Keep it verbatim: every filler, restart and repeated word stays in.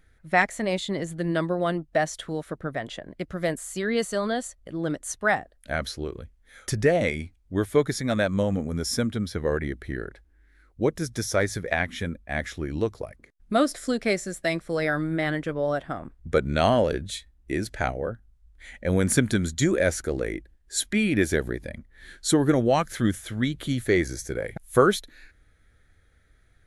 Vaccination is the number one best tool for prevention. It prevents serious illness, it limits spread. Absolutely. Today, we're focusing on that moment when the symptoms have already appeared. What does decisive action actually look like? Most flu cases, thankfully, are manageable at home. But knowledge is power. And when symptoms do escalate, speed is everything. So we're going to walk through three key phases today. First,